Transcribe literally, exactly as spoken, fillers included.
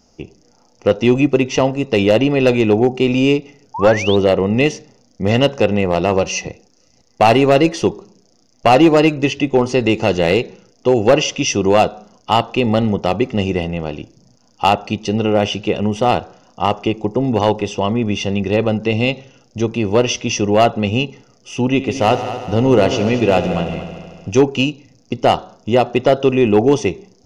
प्रतियोगी परीक्षाओं की तैयारी में लगे लोगों के लिए वर्ष दो हज़ार उन्नीस मेहनत करने वाला वर्ष है। पारिवारिक सुख। पारिवारिक दृष्टिकोण से देखा जाए तो वर्ष की शुरुआत आपके मन मुताबिक नहीं रहने वाली। आपकी चंद्र राशि के अनुसार आपके कुटुंब भाव के स्वामी भी शनि ग्रह बनते हैं, जो कि वर्ष की शुरुआत में ही सूर्य के साथ धनु राशि में विराजमान है, जो कि पिता या पिता तुल्य लोगों से